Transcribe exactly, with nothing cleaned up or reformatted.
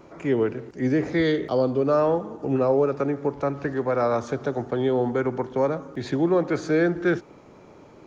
Quiebre y deje abandonado una obra tan importante que para la sexta compañía de bomberos Puerto Varas. Y según los antecedentes,